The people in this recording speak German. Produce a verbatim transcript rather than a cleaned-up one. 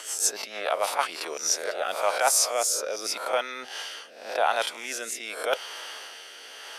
die aber Fachidioten sind, die einfach das, was also sie können, der Anatomie sind sie Götter.